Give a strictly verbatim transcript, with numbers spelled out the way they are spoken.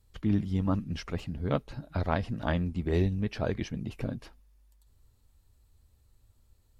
Beispiel jemanden sprechen hört, erreichen einen die Wellen mit Schallgeschwindigkeit.